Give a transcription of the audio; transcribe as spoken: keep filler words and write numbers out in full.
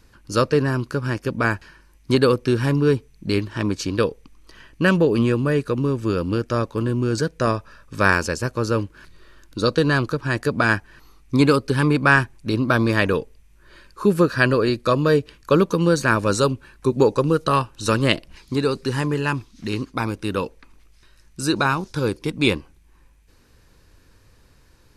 gió Tây Nam cấp hai, cấp ba, nhiệt độ từ hai mươi đến hai mươi chín độ. Nam Bộ nhiều mây, có mưa vừa, mưa to, có nơi mưa rất to và rải rác có dông. Gió Tây Nam cấp hai, cấp ba, nhiệt độ từ hai mươi ba đến ba mươi hai độ. Khu vực Hà Nội có mây, có lúc có mưa rào và dông, cục bộ có mưa to, gió nhẹ, nhiệt độ từ hai mươi lăm đến ba mươi tư độ. Dự báo thời tiết biển.